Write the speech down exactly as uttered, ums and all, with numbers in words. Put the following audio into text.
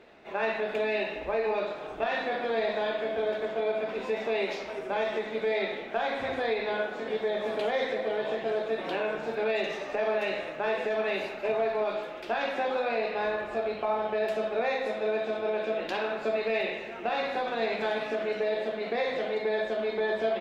nine fifty-eight, Whitewood, nine fifty-eight, nine fifty-eight, fifty-six, nine sixty-eight, nine sixty-eight, nine sixty-eight, sixty-eight, sixty-eight, nine sixty-eight, seventy-eight, nine seventy-eight, Whitewood, nine seventy-eight, nine seventy-five, seventy-eight, seventy-eight, seventy-eight, nine seventy-eight, nine seventy-eight, nine seventy-eight, seventy-eight, seventy-eight, seventy-eight, seventy-eight, seventy-eight.